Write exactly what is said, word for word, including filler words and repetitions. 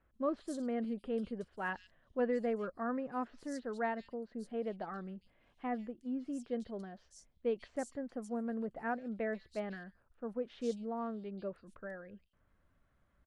Most of the men who came to the flat, whether they were army officers or radicals who hated the army, had the easy gentleness, the acceptance of women without embarrassed banter, for which she had longed in Gopher Prairie.